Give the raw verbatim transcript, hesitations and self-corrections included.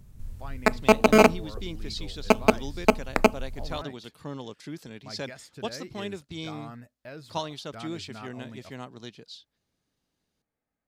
And I mean, he was being facetious a little bit, but I, but I could All tell right. there was a kernel of truth in it. He My said, "What's the point of being calling yourself Don Jewish if you're not if you're not religious?"